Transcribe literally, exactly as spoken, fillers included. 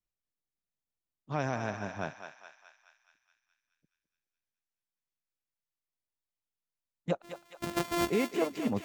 はいはいはいはいはい。いや、エーティーアンドティー も